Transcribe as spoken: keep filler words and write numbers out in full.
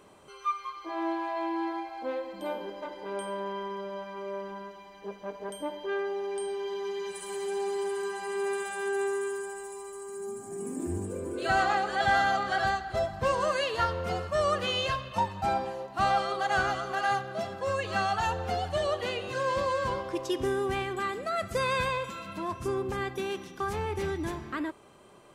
口笛はなぜ遠くまで聞こえるの？あの